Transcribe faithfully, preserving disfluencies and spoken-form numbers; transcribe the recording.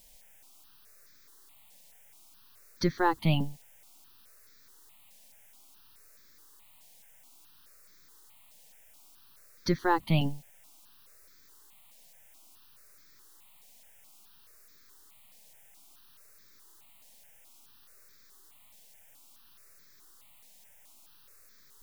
diffracting, diffracting,